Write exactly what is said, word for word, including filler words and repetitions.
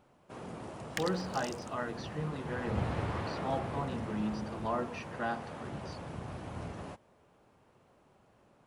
Horse heights are extremely variable, from small pony breeds to large draft breeds.